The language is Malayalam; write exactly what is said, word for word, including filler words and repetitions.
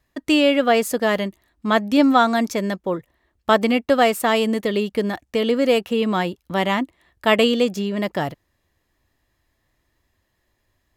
ഇരുപത്തിയേഴ് വയസ്സുകാരൻ മദ്യം വാങ്ങാൻ ചെന്നപ്പോൾ പതിനെട്ട് വയസ്സായെന്ന് തെളിയിക്കുന്ന തെളിവ് രേഖയുമായി വരാൻ കടയിലെ ജീവനക്കാരൻ